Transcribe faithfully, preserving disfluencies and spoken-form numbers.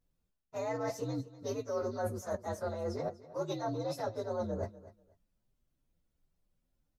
Fenerbahçe'nin beni doğrulmaz bu saatten sonra yazıyor. Bugün Güneş şampiyon olamadı.